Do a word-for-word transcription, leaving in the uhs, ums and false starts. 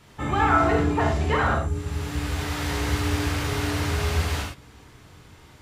Where are we supposed to go?